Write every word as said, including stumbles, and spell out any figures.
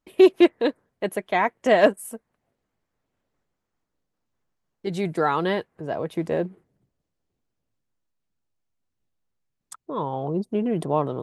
It's a cactus. Did you drown it? Is that what you did? Oh, you need to water